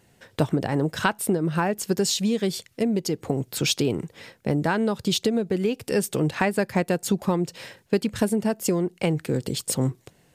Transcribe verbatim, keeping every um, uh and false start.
Doch mit einem Kratzen im Hals wird es schwierig, im Mittelpunkt zu stehen. Wenn dann noch die Stimme belegt ist und Heiserkeit dazukommt, wird die Präsentation endgültig zum